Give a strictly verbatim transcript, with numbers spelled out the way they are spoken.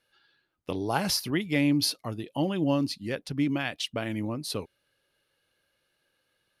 The last three games are the only ones yet to be matched by anyone. So